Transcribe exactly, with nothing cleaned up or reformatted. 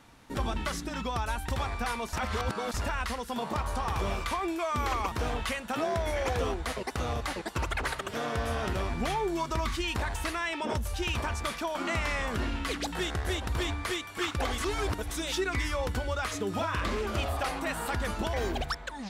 飛ばっとしてるゴアラストバッターも作業後した後のそのバッター本郷健太郎ウォー驚き隠せないもの好きたちの共演ビッビッビッビッビッビッ広げよう友達の輪いつだって叫ぼう